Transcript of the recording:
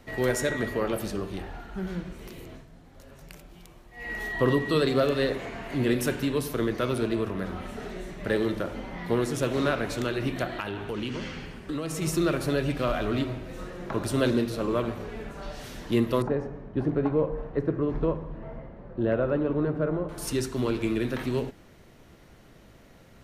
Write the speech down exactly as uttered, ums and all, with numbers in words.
puede hacer mejorar la fisiología. Uh-huh. Producto derivado de ingredientes activos fermentados de olivo y romero. Pregunta, ¿conoces alguna reacción alérgica al olivo? No existe una reacción alérgica al olivo, porque es un alimento saludable. Y entonces, yo siempre digo, este producto le hará daño a algún enfermo si es como el ingrediente activo